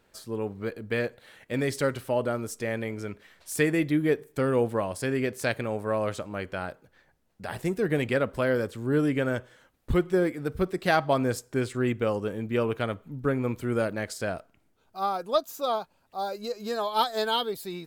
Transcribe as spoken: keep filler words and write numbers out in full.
little bit, bit and they start to fall down the standings, and say they do get third overall, say they get second overall or something like that, I think they're going to get a player that's really going to put the, the put the cap on this this rebuild and be able to kind of bring them through that next step. Uh, let's uh, uh, you, you know, I, and obviously